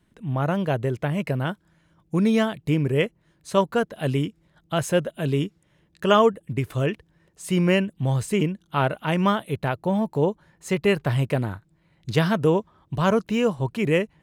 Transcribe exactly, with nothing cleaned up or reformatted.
ᱢᱟᱨᱟᱝ ᱜᱟᱫᱮᱞ ᱛᱟᱦᱮᱸ ᱠᱟᱱᱟ ᱾ ᱩᱱᱤᱭᱟᱜ ᱴᱤᱢᱨᱮ ᱥᱚᱣᱠᱚᱛ ᱚᱞᱤ, ᱚᱥᱚᱰ ᱚᱞᱤ, ᱠᱞᱟᱩᱰ ᱰᱤᱯᱷᱟᱞᱴ, ᱥᱤᱢᱮᱱ ᱢᱚᱦᱥᱤᱱ ᱟᱨ ᱟᱭᱢᱟ ᱮᱴᱟᱜ ᱠᱚᱦᱚᱸ ᱠᱚ ᱥᱮᱴᱮᱨ ᱛᱟᱦᱮᱸ ᱠᱟᱱᱟ, ᱡᱟᱦᱟᱸ ᱫᱚ ᱵᱷᱟᱨᱚᱛᱤᱭᱟᱹ ᱦᱚᱠᱤᱨᱮ